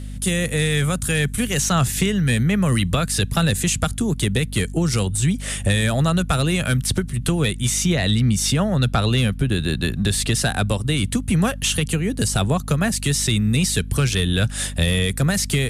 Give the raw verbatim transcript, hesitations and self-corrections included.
Que euh, votre plus récent film Memory Box prend l'affiche partout au Québec aujourd'hui. Euh, on en a parlé un petit peu plus tôt euh, ici à l'émission. On a parlé un peu de, de, de, de ce que ça abordait et tout. Puis moi, je serais curieux de savoir comment est-ce que c'est né ce projet-là. Euh, comment est-ce que